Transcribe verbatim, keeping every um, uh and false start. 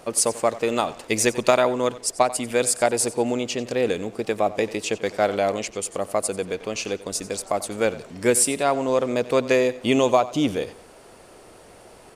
sau foarte înalt. Executarea unor spații verzi care să comunice între ele, nu câteva petice pe care le arunci pe o suprafață de beton și le consideri spațiu verde. Găsirea unor metode inovative